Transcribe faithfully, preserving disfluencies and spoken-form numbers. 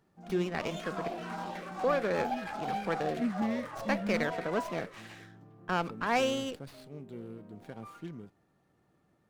doing that interpretation for the, you know, for the mm-hmm. spectator, mm-hmm. for the listener. Um, I